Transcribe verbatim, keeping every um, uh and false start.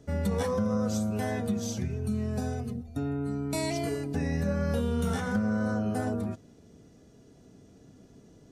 Может, напиши мне, что ты одна.